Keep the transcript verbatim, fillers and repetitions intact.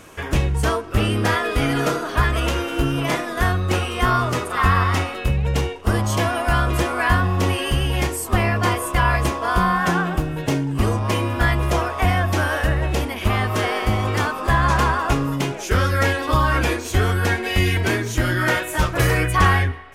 So be my little honey and love me all the time. Put your arms around me and swear by stars above you'll be mine forever in a heaven of love. Sugar in the morning, sugar in the evening, sugar at supper time.